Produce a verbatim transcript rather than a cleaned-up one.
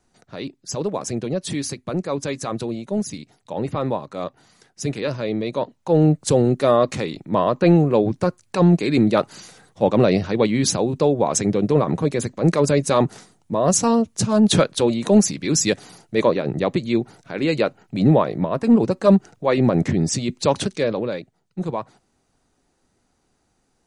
喺首都華盛頓一處食品救濟站做義工時講呢番話噶。星期一係美國公眾假期馬丁路德金紀念日，賀錦麗喺位於首都華盛頓東南區嘅食品救濟站馬莎餐桌做義工時表示啊，美國人有必要喺呢一日緬懷馬丁路德金為民權事業作出嘅努力。咁佢話